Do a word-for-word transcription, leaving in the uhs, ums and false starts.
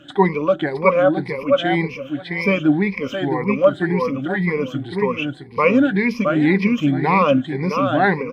going to look at what happens if we change, if we change, say, the weakness score, the one producing three units of distortion. By introducing the agent P nine in this environment,